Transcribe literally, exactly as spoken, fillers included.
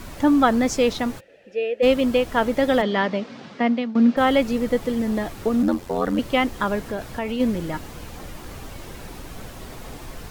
യുദ്ധം വന്ന ശേഷം ജയദേവിൻ്റെ കവിതകളല്ലാതെ തൻ്റെ മുൻകാല ജീവിതത്തിൽ നിന്ന് ഒന്നും ഓർമ്മിക്കാൻ അവൾക്ക് കഴിയുന്നില്ല.